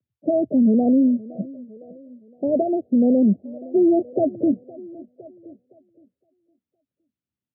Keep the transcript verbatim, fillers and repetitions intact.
聖子の名に、あだなき者に救いを近づけ。